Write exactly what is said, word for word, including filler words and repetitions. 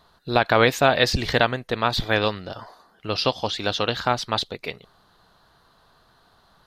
La cabeza es ligeramente más redonda, los ojos y las orejas más pequeños.